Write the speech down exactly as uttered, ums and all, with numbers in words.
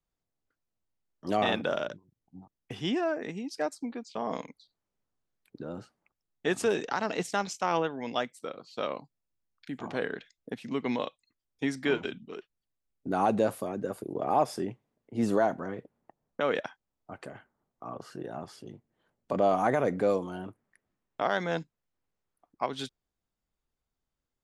No, and uh, he uh, he's got some good songs. He does. It's a I don't it's not a style everyone likes though, so be prepared if you look him up. He's good, but no, I definitely I definitely will. I'll see. He's rap, right? Oh yeah. Okay. I'll see. I'll see. But uh, I gotta go, man. All right, man. I was just